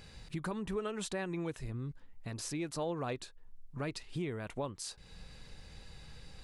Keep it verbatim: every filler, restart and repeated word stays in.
You come to an understanding with him, and see it's all right, right here at once.